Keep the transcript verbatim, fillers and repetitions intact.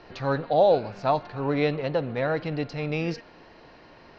return all South Korean and American detainees